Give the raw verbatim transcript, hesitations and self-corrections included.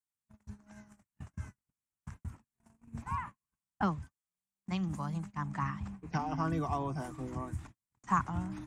哦，你唔過添，尷尬。你睇下翻呢個勾，睇下佢可能拆啦。